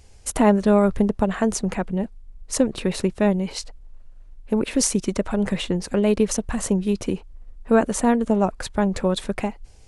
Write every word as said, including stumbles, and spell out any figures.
This time the door opened upon a handsome cabinet, sumptuously furnished, in which was seated upon cushions a lady of surpassing beauty, who at the sound of the lock sprang towards Fouquet.